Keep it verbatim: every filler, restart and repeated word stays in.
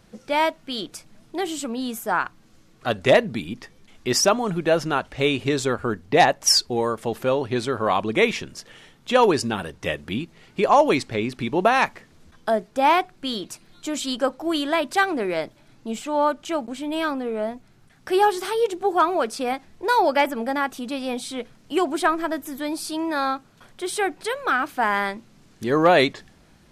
Deadbeat 那是什么意思啊？ A deadbeat is someone who does not pay his or her debts or fulfill his or her obligations. Joe is not a deadbeat. He always pays people back. A deadbeat 就是一个故意赖账的人。你说 Joe 不是那样的人，可要是他一直不还我钱，那我该怎么跟他提这件事，又不伤他的自尊心呢？这事儿真麻烦。You're right.